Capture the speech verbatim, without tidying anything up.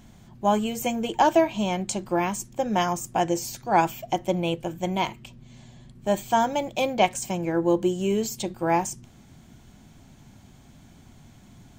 while using the other hand to grasp the mouse by the scruff at the nape of the neck. The thumb and index finger will be used to grasp